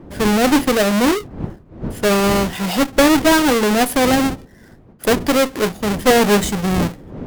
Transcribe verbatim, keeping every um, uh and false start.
في الماضي في العموم، فهحب ارجع لمثلا فترة الخلفاء الراشدين.